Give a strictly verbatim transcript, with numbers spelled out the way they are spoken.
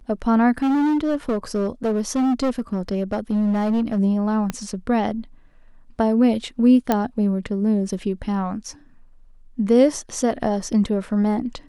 Upon our coming into the forecastle, there was some difficulty about the uniting of the allowances of bread, by which we thought we were to lose a few pounds. This set us into a ferment,